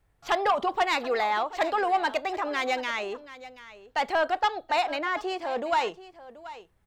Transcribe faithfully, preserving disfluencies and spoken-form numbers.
ฉันดุทุกแผนกอยู่แล้วฉันก็รู้ว่ามาร์เก็ตติ้งทำงานยังไงแต่เธอก็ต้องเป๊ะในหน้าที่เธอด้วย